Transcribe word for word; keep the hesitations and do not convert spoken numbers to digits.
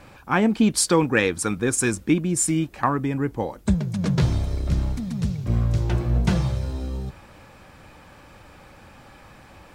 I am Keith Stonegraves, and this is B B C Caribbean Report.